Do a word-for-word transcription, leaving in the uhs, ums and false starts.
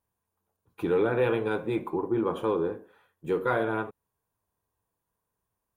Kirolariarengandik hurbil bazaude, jokaeran